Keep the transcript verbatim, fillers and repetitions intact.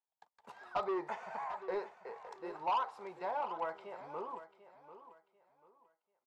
I mean, it, it, it locks me down to where I can't move. I can't move.